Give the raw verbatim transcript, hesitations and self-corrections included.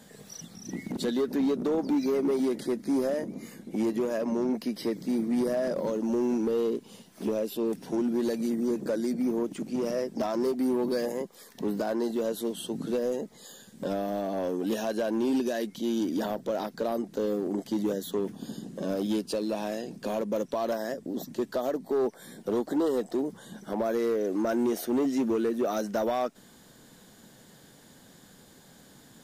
चलिए, तो ये दो बीघे में ये खेती है, ये जो है मूंग की खेती हुई है और मूंग में जो है सो फूल भी लगी हुई है, कली भी हो चुकी है, दाने भी हो गए हैं, कुछ दाने जो है सो सूख रहे हैं। लिहाजा नील गाय की यहाँ पर आक्रांत उनकी जो है सो ये चल रहा है, कहर बरपा रहा है। उसके कहर को रोकने हेतु हमारे माननीय सुनील जी बोले, जो आज दवा